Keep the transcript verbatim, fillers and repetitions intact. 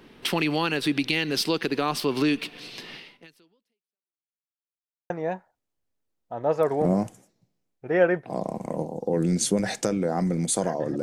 twenty-one as we began this look at the Gospel of Luke. And so we'll another woman really. اه النسوان احتلوا يا عم المصارعة ولا